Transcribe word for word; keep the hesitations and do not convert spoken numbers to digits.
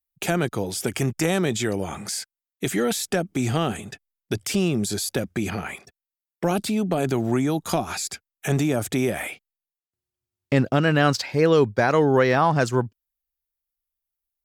chemicals that can damage your lungs. If you're a step behind, the team's a step behind. Brought to you by The Real Cost and the F D A. An unannounced Halo Battle Royale has re-